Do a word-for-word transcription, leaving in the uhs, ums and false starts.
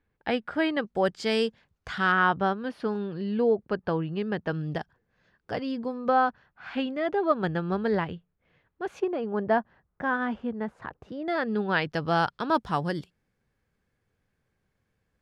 ꯑꯩꯈꯣꯏꯅ ꯄꯣꯠ ꯆꯩ ꯊꯥꯕ ꯑꯃꯁꯨꯡ ꯂꯣꯛꯄ ꯇꯧꯔꯤꯉꯩ ꯃꯇꯝꯗ ꯀꯔꯤꯒꯨꯝꯕ ꯍꯩꯅꯗꯕ ꯃꯅꯝ ꯑꯃ ꯂꯥꯛꯏ, ꯃꯁꯤꯅ ꯑꯩꯉꯣꯟꯗ ꯀꯥ ꯍꯦꯟꯅ ꯁꯥꯊꯤꯅ ꯅꯨꯡꯉꯥꯏꯇꯕ ꯑꯃ ꯐꯥꯎꯍꯜꯂꯤ꯫